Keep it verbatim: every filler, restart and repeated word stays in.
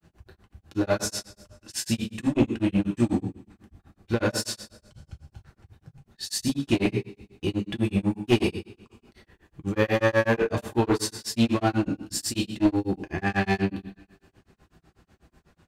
plus C two into U two plus C K into U K, where of course C one, C two and